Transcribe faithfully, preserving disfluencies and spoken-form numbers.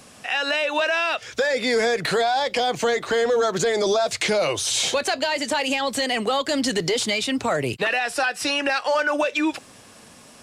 L A, what up? Thank you, Head Crack. I'm Frank Kramer, representing the left coast. What's up, guys? It's Heidi Hamilton, and welcome to the Dish Nation party. Now, that's our team. Now, on to what you've